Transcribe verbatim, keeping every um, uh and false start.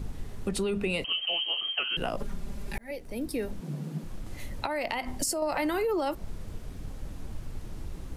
which looping it out. All right, thank you. All right, I, so I know you love